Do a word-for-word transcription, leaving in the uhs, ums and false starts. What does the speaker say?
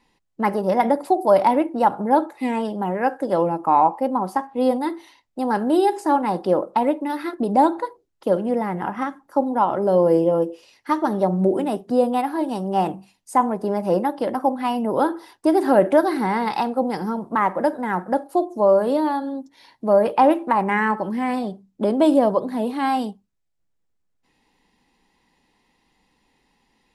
Mà chị thấy là Đức Phúc với Eric giọng rất hay mà rất kiểu là có cái màu sắc riêng á, nhưng mà biết sau này kiểu Eric nó hát bị đớt á, kiểu như là nó hát không rõ lời rồi hát bằng dòng mũi này kia nghe nó hơi ngàn ngàn, xong rồi chị mới thấy nó kiểu nó không hay nữa. Chứ cái thời trước á hả, em công nhận không, bài của Đức nào Đức Phúc với um, với Eric bài nào cũng hay, đến bây giờ vẫn thấy hay.